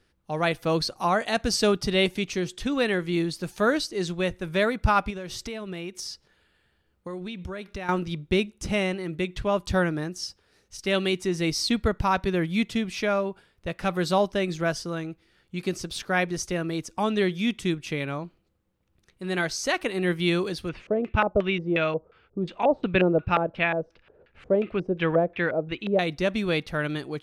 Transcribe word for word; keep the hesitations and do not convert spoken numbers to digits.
All right, folks, our episode today features two interviews. The first is with the very popular Stalemates, where we break down the Big Ten and Big twelve tournaments. Stalemates is a super popular YouTube show that covers all things wrestling. You can subscribe to Stalemates on their YouTube channel. And then our second interview is with Frank Popolizio, who's also been on the podcast. Frank was the director of the E I W A tournament, which